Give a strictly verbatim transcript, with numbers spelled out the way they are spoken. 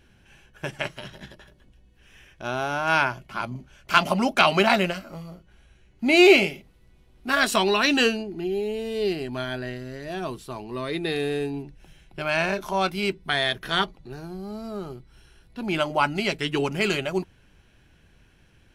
อ่าถามถามความรู้เก่าไม่ได้เลยนะนี่หน้าสองร้อยหนึ่งนี่มาแล้วสองร้อยหนึ่งใช่ไหมข้อที่แปดครับถ้ามีรางวัลนี่อยากจะโยนให้เลยนะคุณ